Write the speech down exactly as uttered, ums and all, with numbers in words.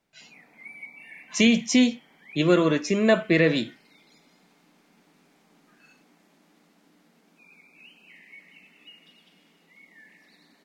சீச்சீ இவர் ஒரு சின்னப் பிறவி.